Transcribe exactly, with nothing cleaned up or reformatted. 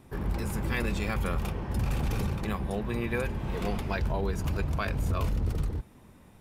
is the kind that you have to, you know, hold when you do it. It won't like always click by itself.